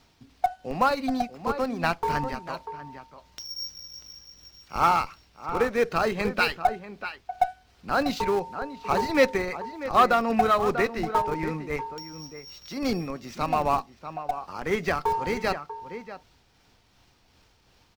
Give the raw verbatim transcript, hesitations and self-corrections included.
お参りに行くことになったんじゃと。さあ、それで大変たい。何しろ初めて沢田の村を出ていくというんで、七人の爺様はあれじゃこれじゃ